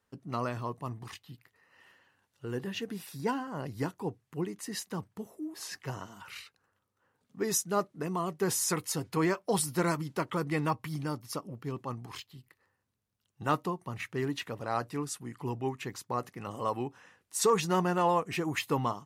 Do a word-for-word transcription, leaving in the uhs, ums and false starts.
naléhal pan Bořtík. Ledaže bych já jako policista pochůzkář. Vy snad nemáte srdce, to je o zdraví takhle mě napínat, zaúpil pan Bořtík. Na to pan Špejlička vrátil svůj klobouček zpátky na hlavu, což znamenalo, že už to má.